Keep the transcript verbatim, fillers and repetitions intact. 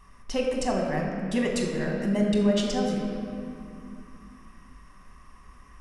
Take the telegram, give it to her, and then do what she tells you.